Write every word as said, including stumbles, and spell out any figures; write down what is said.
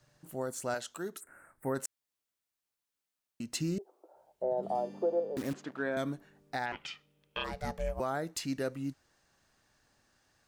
forward slash groups forward slash T, and on Twitter and Instagram at I W Y T W.